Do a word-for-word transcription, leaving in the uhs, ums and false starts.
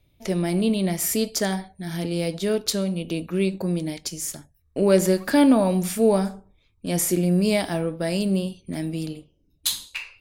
themanini na sita na hali ya joto ni degree kumi na tisa. Uwezekano wa mvua ni asilimia arobaini na mbili.